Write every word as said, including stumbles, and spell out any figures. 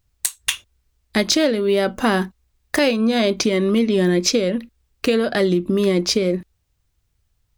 Acel i wi apar ka inyayo tyen milion acel kelo alip mia acel.